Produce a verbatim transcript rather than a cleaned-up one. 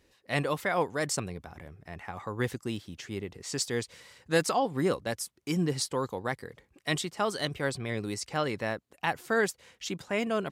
And O'Farrell read something about him and how horrifically he treated his sisters. That's all real. That's in the historical record. And she tells N P R's Mary Louise Kelly that at first she planned on